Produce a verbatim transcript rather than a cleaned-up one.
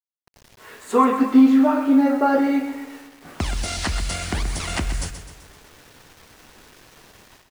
Sorry for D J rocking, everybody.